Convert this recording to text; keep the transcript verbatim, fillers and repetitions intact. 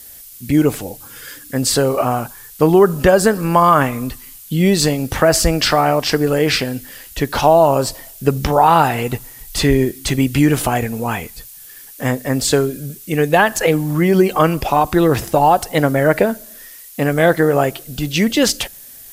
beautiful. And so uh, the Lord doesn't mind using pressing trial, tribulation to cause the bride to, to be beautified in white. And, and so, you know, that's a really unpopular thought in America. In America, we're like, did you just